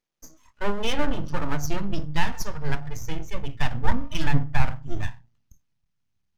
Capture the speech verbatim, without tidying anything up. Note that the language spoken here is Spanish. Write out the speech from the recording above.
reunieron información vital sobre la presencia de carbón en la Antártida.